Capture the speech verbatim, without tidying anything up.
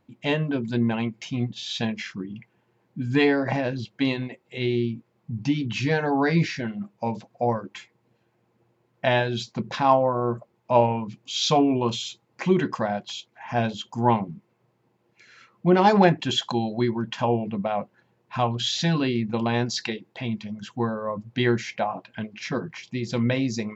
end of the nineteenth century, there has been a degeneration of art as the power of soulless plutocrats has grown. When I went to school, we were told about how silly the landscape paintings were of Bierstadt and Church, these amazing